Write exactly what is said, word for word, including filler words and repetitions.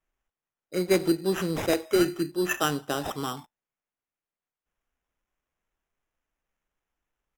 Es de tipus insecte i tipus fantasma.